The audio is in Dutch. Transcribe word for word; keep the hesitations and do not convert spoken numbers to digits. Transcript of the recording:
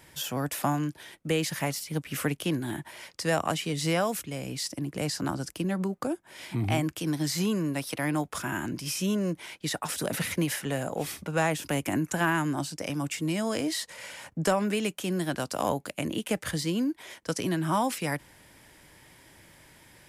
soort van bezigheidstherapie voor de kinderen. Terwijl als je zelf leest, en ik lees dan altijd kinderboeken, mm-hmm. en kinderen zien dat je daarin opgaan, die zien je ze af en toe even gniffelen of bij wijze van spreken een traan als het emotioneel is, dan willen kinderen dat ook. En ik heb gezien dat in een half jaar